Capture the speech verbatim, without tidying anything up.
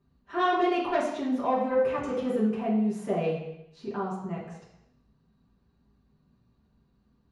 How many questions of your catechism can you say? She asked next.